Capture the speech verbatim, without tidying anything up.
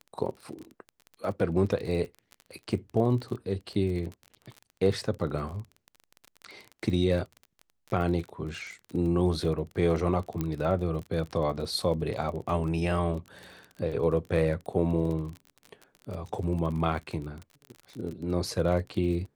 A pergunta é que ponto é que este apagão cria pânicos nos europeus ou na comunidade europeia toda sobre a, a União eh, Europeia como, uh, como uma máquina? Não será que